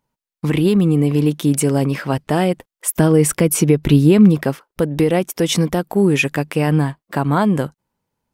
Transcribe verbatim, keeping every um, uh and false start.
Времени на великие дела не хватает, стала искать себе преемников, подбирать точно такую же, как и она, команду.